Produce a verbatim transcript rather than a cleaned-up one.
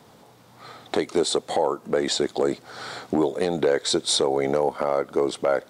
take this apart basically. We'll index it so we know how it goes back